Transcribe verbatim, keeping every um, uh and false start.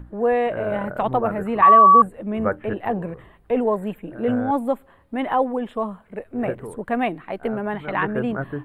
وتعتبر آه هذه العلاوه جزء من الاجر الوظيفي آه للموظف من اول شهر مارس. وكمان هيتم منح العاملين